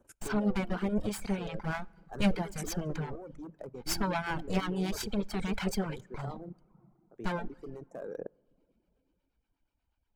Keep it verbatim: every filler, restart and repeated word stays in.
성읍에 거한 이스라엘과 유다 자손도 소와 양의 십일조를 가져왔고 또